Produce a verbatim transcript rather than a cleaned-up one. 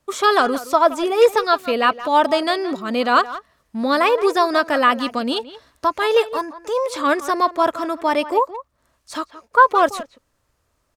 कौशलहरू सजिलैसँग फेला पर्दैनन् भनेर मलाई बुझाउनका लागि पनि तपाईँले अन्तिम क्षणसम्म पर्खनुपरेको? छक्क पर्छु।